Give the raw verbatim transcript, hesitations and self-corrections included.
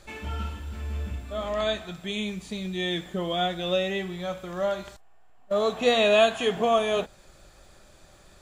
Alright, the beans seem to have coagulated. We got the rice. Okay, that's your pollo.